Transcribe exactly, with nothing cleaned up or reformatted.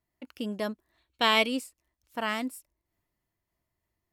Kingdom, Paris, France